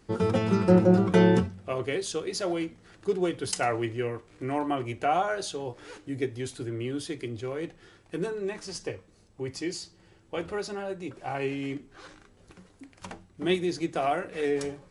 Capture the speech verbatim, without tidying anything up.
Okay, so it's a way, good way to start with your normal guitar, so you get used to the music, enjoy it. And then the next step, which is what personally I did. I made this guitar uh,